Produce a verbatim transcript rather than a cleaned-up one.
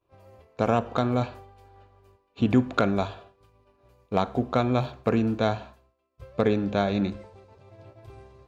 Terapkanlah, hidupkanlah, lakukanlah perintah-perintah ini.